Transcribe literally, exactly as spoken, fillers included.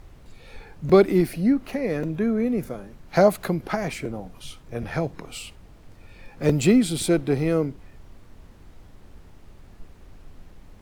But if you can do anything, have compassion on us and help us. And Jesus said to him,